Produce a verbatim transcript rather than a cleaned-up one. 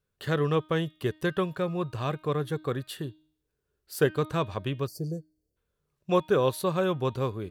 ଶିକ୍ଷା ଋଣ ପାଇଁ କେତେ ଟଙ୍କା ମୁଁ ଧାର କରଜ କରିଛି, ସେ କଥା ଭାବି ବସିଲେ ମୋତେ ଅସହାୟ ବୋଧ ହୁଏ।